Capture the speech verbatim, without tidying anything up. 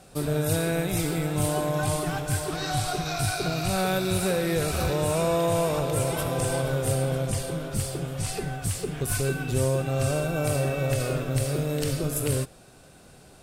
سليمان الغي خاطر حسن جاناني حسن